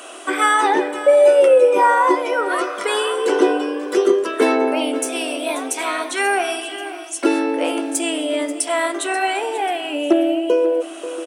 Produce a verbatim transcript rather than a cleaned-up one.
happy I would be. Green tea and tangerines, green tea and tangerines.